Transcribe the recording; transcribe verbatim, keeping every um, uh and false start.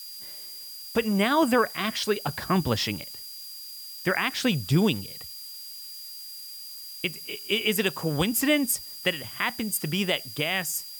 But now they're actually accomplishing it. They're actually doing it. It, it. Is it a coincidence that it happens to be that gas